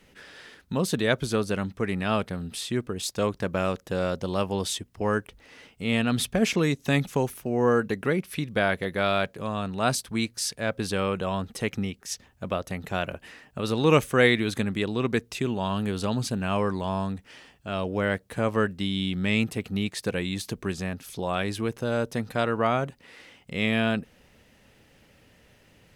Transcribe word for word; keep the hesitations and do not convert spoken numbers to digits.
Most of the episodes that I'm putting out, I'm super stoked about uh, the level of support, and I'm especially thankful for the great feedback I got on last week's episode on techniques about Tenkara. I was a little afraid it was going to be a little bit too long. It was almost an hour long, uh, where I covered the main techniques that I use to present flies with a Tenkara rod, and